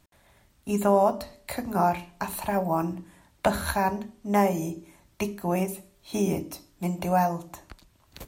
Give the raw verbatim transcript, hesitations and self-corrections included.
I ddod, cyngor, athrawon, bychan neu, digwydd, hyd, mynd i weld.